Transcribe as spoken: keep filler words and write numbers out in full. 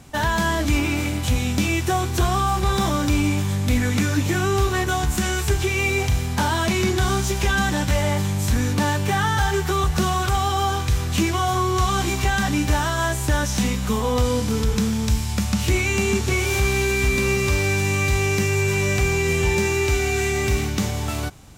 あり君と共に見る夢の続き、愛の力でつながる心、希望を光が差し込む日々。